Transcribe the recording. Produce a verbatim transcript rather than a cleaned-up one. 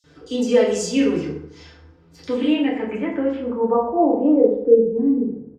идеализирую. В то время как где-то очень глубоко уверен, что идеально.